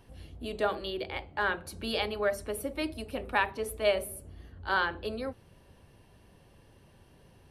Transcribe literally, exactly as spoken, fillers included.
You don't need um, to be anywhere specific. You can practice this um, in your